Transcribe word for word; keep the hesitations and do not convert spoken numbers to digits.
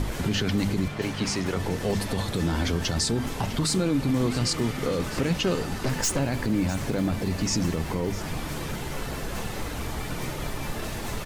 prišlo už niekedy tritisíc rokov od tohto nášho času. A tu smerujem tú moju otázku, prečo tak stará kniha, ktorá má tritisíc rokov,